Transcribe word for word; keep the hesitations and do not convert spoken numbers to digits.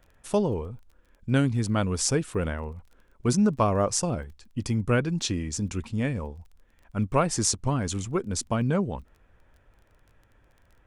Follower, knowing his man was safe for an hour, was in the bar outside, eating bread and cheese and drinking ale, and Bryce's surprise was witnessed by no one.